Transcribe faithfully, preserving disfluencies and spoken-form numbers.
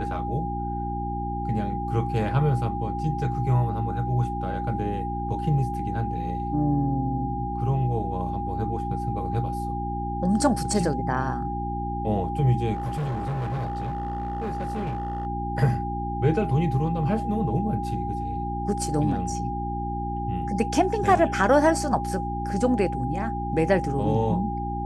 사고 그냥 그렇게 하면서 한번 진짜 그 경험은 한번 해보고 싶다. 약간 내 버킷리스트긴 한데 음, 그런 거가 한번 해보고 싶다는 생각은 해봤어. 엄청 그 진, 구체적이다. 어, 좀 이제 구체적으로 생각을 해봤지. 근데 사실 매달 돈이 들어온다면 할 수 있는 건 너무 많지, 그지? 그치, 너무 그냥 많지. 음, 근데 캠핑카를 내 바로 살 수는 없어. 그 정도의 돈이야? 매달 들어오는 어 돈?